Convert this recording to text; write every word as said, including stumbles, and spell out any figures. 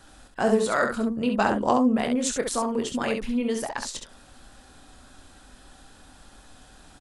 Others are accompanied by long manuscripts on which my opinion is asked.